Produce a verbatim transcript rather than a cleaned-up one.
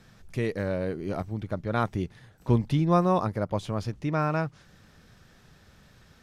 che eh, appunto i campionati continuano anche la prossima settimana.